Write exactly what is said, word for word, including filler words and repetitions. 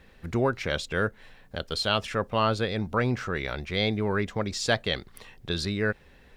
Dorchester at the South Shore Plaza in Braintree on January twenty-second. Desir